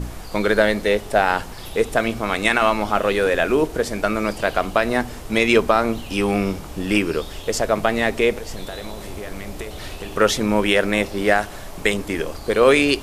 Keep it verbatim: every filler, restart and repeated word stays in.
Concretamente esta, esta misma mañana vamos a Arroyo de la Luz presentando nuestra campaña Medio Pan y un Libro. Esa campaña que presentaremos oficialmente el próximo viernes día veintidós. Pero hoy